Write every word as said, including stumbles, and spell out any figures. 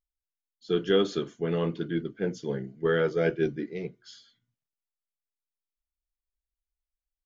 So Joseph went on to do the penciling, whereas I did the inks.